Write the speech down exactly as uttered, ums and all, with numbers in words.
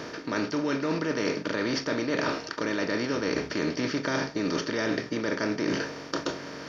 Mantuvo el nombre de Revista Minera, con el añadido de Científica, Industrial y Mercantil.